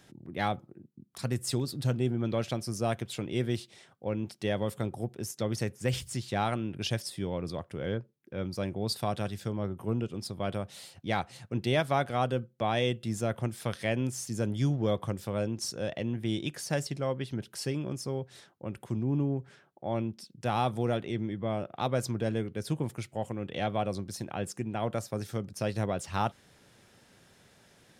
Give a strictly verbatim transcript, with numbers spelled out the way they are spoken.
ja, Traditionsunternehmen, wie man in Deutschland so sagt, gibt es schon ewig. Und der Wolfgang Grupp ist, glaube ich, seit sechzig Jahren Geschäftsführer oder so aktuell. Ähm, sein Großvater hat die Firma gegründet und so weiter. Ja, und der war gerade bei dieser Konferenz, dieser New Work-Konferenz, äh, N W X heißt die, glaube ich, mit Xing und so und Kununu. Und da wurde halt eben über Arbeitsmodelle der Zukunft gesprochen und er war da so ein bisschen als genau das, was ich vorhin bezeichnet habe, als hart